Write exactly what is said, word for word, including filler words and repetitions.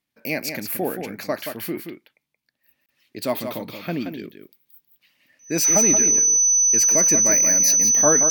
ants can forage and collect for food. It's often called honeydew. This honeydew is collected by ants in part